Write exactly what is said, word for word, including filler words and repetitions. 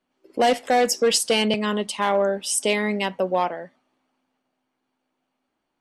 Lifeguards were standing on a tower, staring at the water.